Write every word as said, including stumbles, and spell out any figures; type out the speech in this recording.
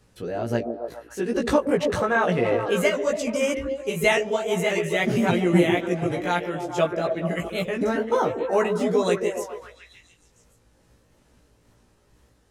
I was like, so did the cockroach come out here? Is that what you did? Is that what? Is that exactly how you reacted when the cockroach jumped up in your hand? You went, oh. Or did you go like this?